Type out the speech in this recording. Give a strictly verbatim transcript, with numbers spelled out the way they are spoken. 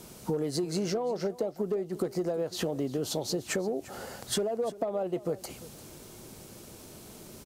Pour les exigeants, jetez un coup d'œil du côté de la version des deux cent sept chevaux, cela doit pas mal dépoter.